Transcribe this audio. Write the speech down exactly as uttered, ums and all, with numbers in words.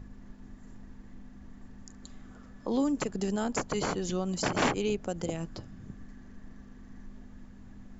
лунтик двенадцатый сезон все серии подряд